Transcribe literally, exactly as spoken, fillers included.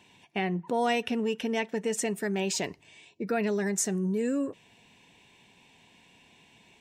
And boy, can we connect with this information. You're going to learn some new